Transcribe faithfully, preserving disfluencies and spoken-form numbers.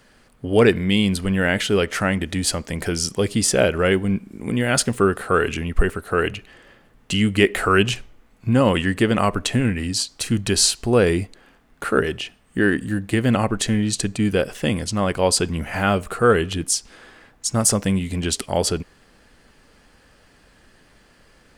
what it means when you're actually like trying to do something. Because like he said, right, when when you're asking for courage and you pray for courage, do you get courage? No, you're given opportunities to display courage. You're you're given opportunities to do that thing. It's not like all of a sudden you have courage. It's it's not something you can just all of a sudden